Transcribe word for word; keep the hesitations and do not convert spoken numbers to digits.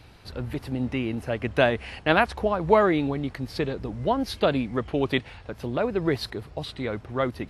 of vitamin D intake a day. Now that's quite worrying when you consider that one study reported that to lower the risk of osteoporotic